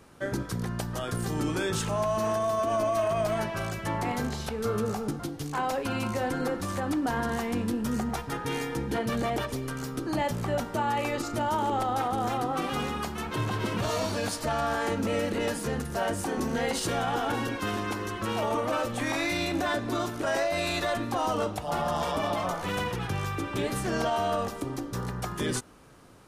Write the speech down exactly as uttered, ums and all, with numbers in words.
My foolish heart, and sure our eager lips combine. Then let, let the fire start. Oh, this time it isn't fascination or a dream that will fade and fall apart. It's love. This